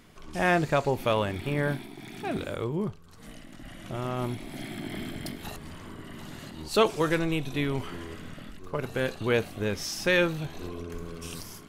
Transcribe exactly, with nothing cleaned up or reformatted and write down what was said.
And a couple fell in here. Hello. Um, so we're gonna need to do quite a bit with this sieve.